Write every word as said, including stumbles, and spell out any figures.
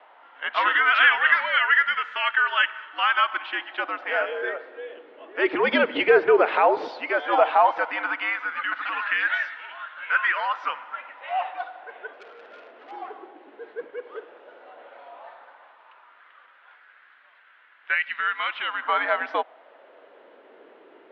It's are we gonna, hey, are we gonna, are we gonna do the soccer, like, line up and shake each other's hands thing? Hey, can we get a, you guys know the house? You guys know the house at the end of the games that they do for little kids? That'd be awesome. Thank you very much, everybody. Have yourself